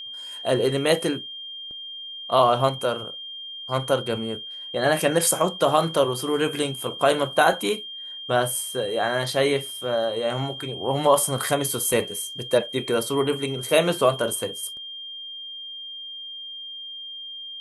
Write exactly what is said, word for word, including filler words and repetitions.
الانميات ال... اه هانتر. هانتر جميل. يعني انا كان نفسي احط هانتر وسولو ليفلينج في القائمه بتاعتي، بس يعني انا شايف آه، يعني هم ممكن يبقوا هم اصلا الخامس والسادس بالترتيب كده، سولو ليفلينج الخامس وهانتر السادس.